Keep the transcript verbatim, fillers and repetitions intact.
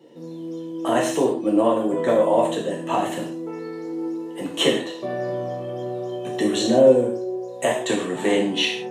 I thought Manana would go after that python and kill it, but there was no act of revenge.